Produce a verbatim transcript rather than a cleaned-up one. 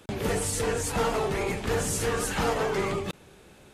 This is Halloween, this is Halloween.